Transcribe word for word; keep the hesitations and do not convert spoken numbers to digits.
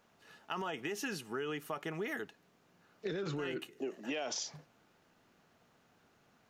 I'm like, this is really fucking weird. It is weird. Like, yes.